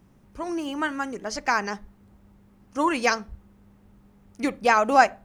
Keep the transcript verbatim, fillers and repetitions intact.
พรุ่งนี้มันมันหยุดราชการนะรู้หรือยังหยุดยาวด้วย